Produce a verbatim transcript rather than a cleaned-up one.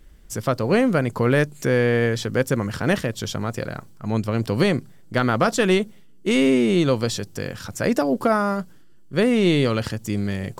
אספת הורים, ואני קולט שבעצם המחנכת, ששמעתי עליה המון דברים טובים, גם מהבת שלי, היא לובשת חצאית ארוכה, והיא הולכת עם